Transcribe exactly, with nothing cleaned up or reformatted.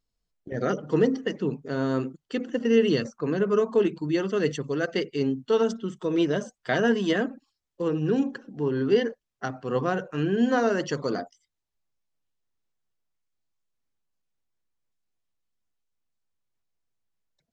¿Verdad? Coméntame tú, ah, ¿qué preferirías? ¿Comer brócoli cubierto de chocolate en todas tus comidas cada día o nunca volver a probar nada de chocolate?